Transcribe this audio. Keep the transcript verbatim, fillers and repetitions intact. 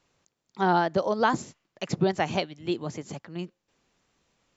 uh the o- last experience I had with lit was in secondary